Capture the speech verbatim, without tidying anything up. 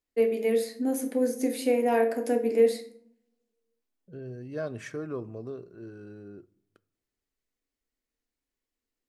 verebilir? Nasıl pozitif şeyler katabilir? Ee, yani şöyle olmalı.